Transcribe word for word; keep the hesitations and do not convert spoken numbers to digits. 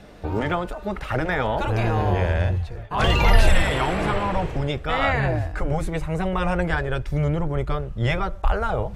우리랑은 조금 다르네요. 그러게요. 예. 아니 확실히 영상으로 보니까 네. 그 모습이 상상만 하는 게 아니라 두 눈으로 보니까 이해가 빨라요.